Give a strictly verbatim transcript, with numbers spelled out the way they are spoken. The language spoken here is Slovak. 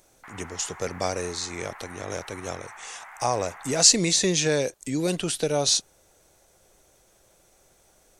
kde bol stoper Baresi a tak ďalej a tak ďalej. Ale ja si myslím, že Juventus teraz